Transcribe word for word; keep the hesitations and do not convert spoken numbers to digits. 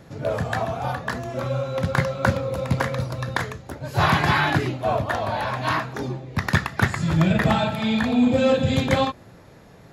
Sinar pagi muda di